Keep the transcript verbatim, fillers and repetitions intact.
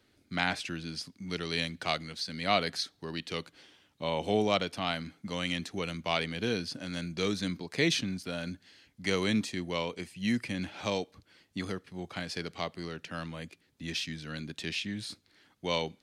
master's is literally in cognitive semiotics, where we took a whole lot of time going into what embodiment is. And then those implications then go into, well, if you can help, you'll hear people kind of say the popular term, like the issues are in the tissues. Well,